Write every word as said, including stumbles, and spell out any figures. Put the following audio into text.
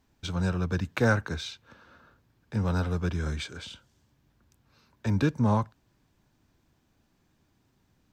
is wanneer hulle by die kerk is en wanneer hulle by die huis is. En dit maak